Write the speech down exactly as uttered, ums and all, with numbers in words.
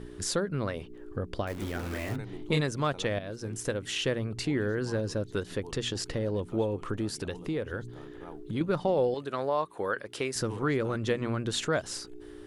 "Certainly," replied the young man, "inasmuch as, instead of shedding tears as at the fictitious tale of woe produced at a theater, you behold in a law court a case of real and genuine distress.